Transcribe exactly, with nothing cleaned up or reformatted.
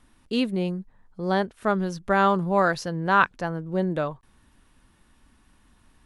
Evening leant from his brown horse and knocked on the window.